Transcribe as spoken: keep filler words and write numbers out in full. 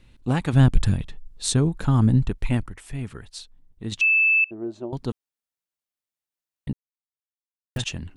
Lack of appetite, so common to pampered favorites, is the result of digestion.